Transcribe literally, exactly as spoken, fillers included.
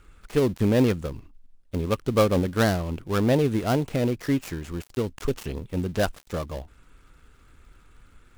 killed too many of them, and he looked about on the ground where many of the uncanny creatures were still twitching in the death struggle.